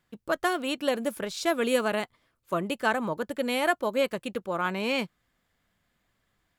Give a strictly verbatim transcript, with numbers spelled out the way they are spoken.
இப்பதான் வீட்ல இருந்து ஃப்ரெஷ்ஷா வெளிய வரேன், வண்டிக்காரன் முகத்துக்கு நேரா புகைய கக்கிட்டு போறானே.